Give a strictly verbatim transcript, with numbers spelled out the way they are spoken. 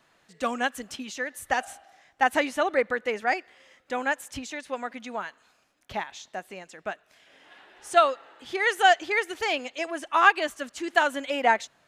Donuts and T-shirts. That's, that's how you celebrate birthdays, right? Donuts, T-shirts, what more could you want? Cash, that's the answer. But so here's the, here's the thing. It was August of two thousand eight, actually.